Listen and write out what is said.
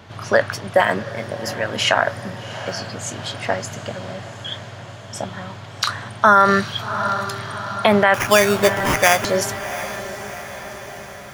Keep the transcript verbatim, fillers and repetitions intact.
clipped then, and it was really sharp. As you can see, she tries to get away somehow. Um, and that's where you get the scratches.